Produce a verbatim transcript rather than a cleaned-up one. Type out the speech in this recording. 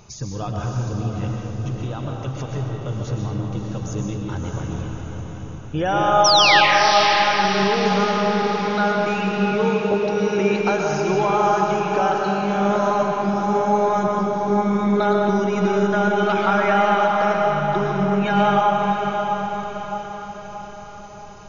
इससे मुराद हर वो ज़मीन है जो क़यामत तक फतेह होकर मुसलमानों के कब्जे में आने वाली है। या